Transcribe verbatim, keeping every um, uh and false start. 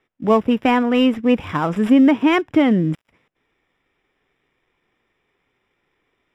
wealthy families with houses in the Hamptons.